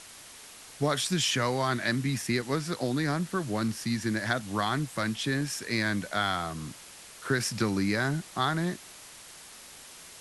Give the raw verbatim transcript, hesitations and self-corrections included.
watched the show on N B C. It was only on for one season. It had Ron Funches and um, Chris D'Elia on it.